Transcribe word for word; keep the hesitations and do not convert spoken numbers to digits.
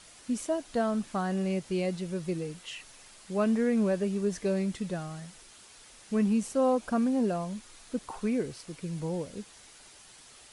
He sat down finally at the edge of a village, wondering whether he was going to die, when he saw coming along the queerest-looking boy.